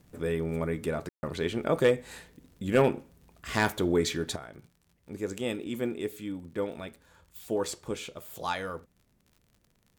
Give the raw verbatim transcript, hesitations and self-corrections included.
they want to get out the conversation. Okay, you don't have to waste your time. Because again, even if you don't like force push a flyer